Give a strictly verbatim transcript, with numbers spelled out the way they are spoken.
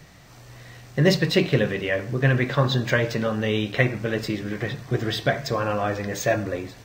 In this particular video, we're going to be concentrating on the capabilities with respect to analysing assemblies.